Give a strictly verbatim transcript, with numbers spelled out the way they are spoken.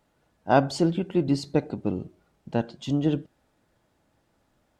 Absolutely despicable, that gingerbread man.